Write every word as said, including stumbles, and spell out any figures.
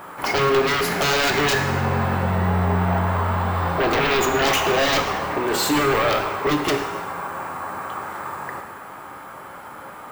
Clean this out here. Well, the hose washed it out from the seal uh, leaking.